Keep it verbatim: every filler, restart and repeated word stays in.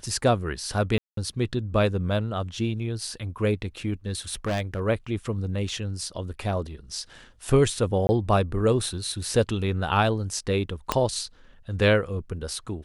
discoveries have been transmitted by the men of genius and great acuteness who sprang directly from the nations of the Chaldeans, first of all by Berosus, who settled in the island state of Kos and there opened a school.